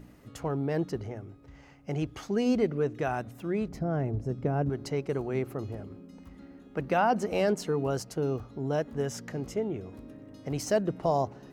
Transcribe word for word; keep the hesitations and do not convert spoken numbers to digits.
tormented him. And he pleaded with God three times that God would take it away from him. But God's answer was to let this continue. And he said to Paul,